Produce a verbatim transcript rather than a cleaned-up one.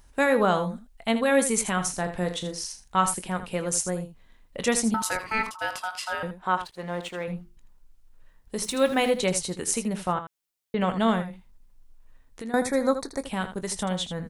Very well. And where is this house that I purchase? Asked the Count carelessly, addressing himself half to the notary. The steward made a gesture that signified, "I do not know." The notary looked at the Count with astonishment.